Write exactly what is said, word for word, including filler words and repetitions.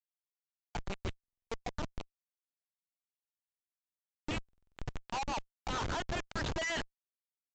one hundred percent